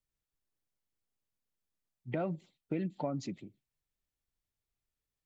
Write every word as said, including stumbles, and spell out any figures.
Dove film कौन सी थी?